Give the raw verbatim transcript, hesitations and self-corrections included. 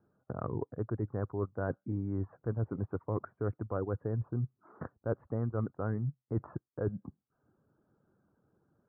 So a good example of that is Fantastic Mister Fox, directed by Wes Anderson. That stands on its own. It's a